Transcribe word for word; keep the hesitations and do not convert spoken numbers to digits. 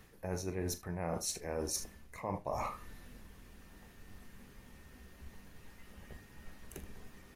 as it is pronounced as Kampa.